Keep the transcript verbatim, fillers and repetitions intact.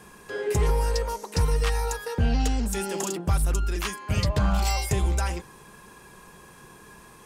Cria um animal pra cada dia ela tem. Hum, sistema de pássaro três explica. Segunda rima.